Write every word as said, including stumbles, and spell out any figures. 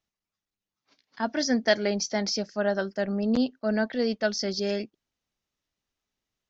Ha presentat la instància fora del termini o no acredita el segell